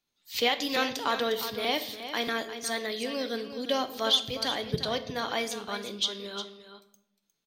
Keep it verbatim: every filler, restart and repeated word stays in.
Ferdinand Adolf Naef, einer seiner jüngeren Brüder, war später ein bedeutender Eisenbahningenieur.